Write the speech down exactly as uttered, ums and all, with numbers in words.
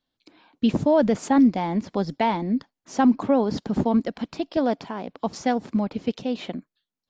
Before the sun dance was banned, some crows performed a particular type of self-mortification.